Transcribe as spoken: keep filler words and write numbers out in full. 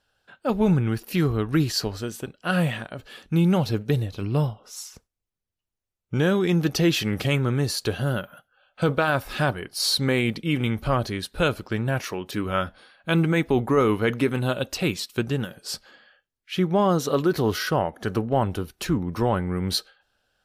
A woman with fewer resources than I have need not have been at a loss. No invitation came amiss to her. Her Bath habits made evening parties perfectly natural to her, and Maple Grove had given her a taste for dinners. She was a little shocked at the want of two drawing-rooms.